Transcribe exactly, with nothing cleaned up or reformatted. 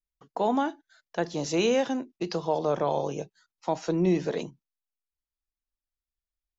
foarkomme dat jins eagen út 'e holle rôlje fan fernuvering.